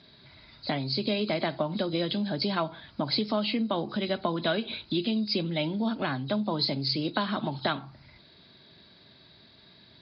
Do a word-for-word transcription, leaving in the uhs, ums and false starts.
澤連斯基抵達港島幾個鐘頭之後，莫斯科宣布佢哋嘅部隊已經佔領烏克蘭東部城市巴克穆特。